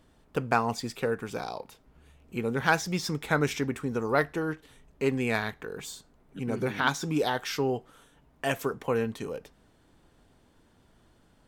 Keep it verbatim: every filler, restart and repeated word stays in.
to balance these characters out. You know, there has to be some chemistry between the director and the actors. You know, mm-hmm. there has to be actual effort put into it.